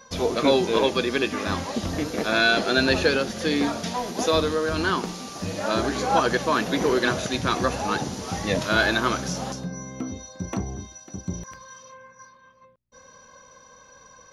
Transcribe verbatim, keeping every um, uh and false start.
What the whole, the whole bloody village was out. um, and then they showed us to Sada where we are now, uh, which is quite a good find. We thought we were going to have to sleep out rough tonight yeah. uh, in the hammocks.